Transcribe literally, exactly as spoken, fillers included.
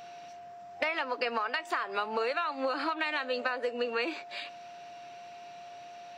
Đây là một cái món đặc sản mà mới vào mùa, hôm nay là mình vào rừng mình mới